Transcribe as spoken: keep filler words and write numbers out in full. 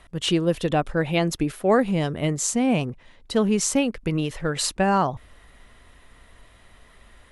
But she lifted up her hands before him and sang till he sank beneath her spell.